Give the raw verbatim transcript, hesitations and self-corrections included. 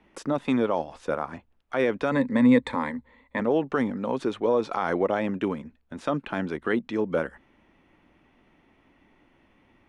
"It's nothing at all," said I. "I have done it many a time, and old Brigham knows as well as I what I am doing, and sometimes a great deal better."